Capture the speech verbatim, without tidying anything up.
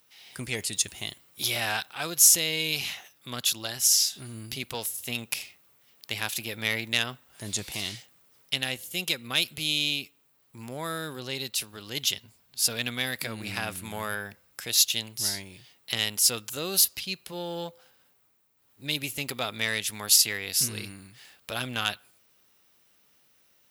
compared to Japan? Yeah, I would say much less. Mm-hmm. People think they have to get married now than Japan. And I think it might be more related to religion. So in America, mm. we have more Christians. Right. And so those people maybe think about marriage more seriously. Mm. But I'm not